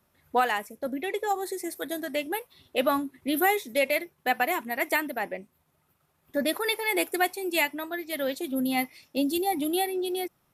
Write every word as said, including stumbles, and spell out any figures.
বলা আছে। তো ভিডিওটিকে অবশ্যই শেষ পর্যন্ত দেখবেন এবং রিভাইজ ডেটের ব্যাপারে আপনারা জানতে পারবেন। তো দেখুন এখানে দেখতে পাচ্ছেন যে এক নম্বরে যে রয়েছে জুনিয়র ইঞ্জিনিয়ার জুনিয়র ইঞ্জিনিয়ার